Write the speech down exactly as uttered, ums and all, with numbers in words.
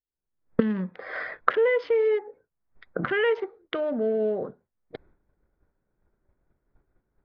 음. 클래식 클래식도 뭐